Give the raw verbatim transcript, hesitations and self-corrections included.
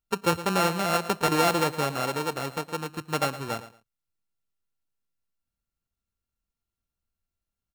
तो क्वेश्चन डालेंगे यार तो परिवार वैसे हमारे, देखो भाई साहब को मैं कितना डांसूंगा